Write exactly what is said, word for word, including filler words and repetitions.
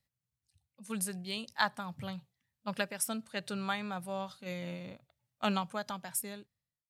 vous le dites bien, à temps plein. Donc, la personne pourrait tout de même avoir euh, un emploi à temps partiel